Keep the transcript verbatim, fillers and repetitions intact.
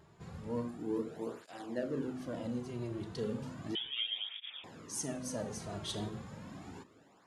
Work, work, work, and never look for anything in return. Self satisfaction.